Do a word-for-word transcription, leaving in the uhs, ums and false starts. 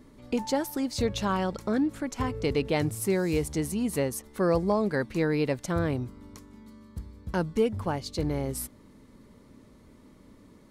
It just leaves your child unprotected against serious diseases for a longer period of time. A big question is,